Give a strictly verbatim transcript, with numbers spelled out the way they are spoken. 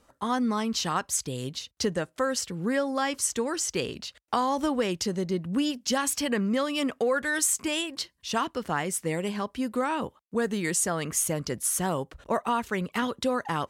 online shop stage to the first real-life store stage, all the way to the did we just hit a million orders stage. Shopify's there to help you grow. Whether you're selling scented soap or offering outdoor outfits